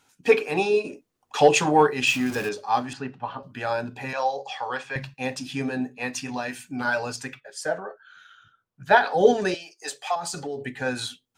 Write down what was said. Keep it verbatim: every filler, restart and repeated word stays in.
pick any culture war issue that is obviously beyond the pale, horrific, anti-human, anti-life, nihilistic, et cetera. That only is possible because